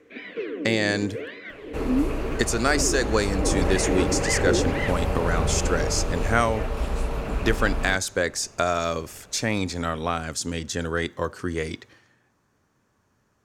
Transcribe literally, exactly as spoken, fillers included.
And it's a nice segue into this week's discussion point around stress and how different aspects of change in our lives may generate or create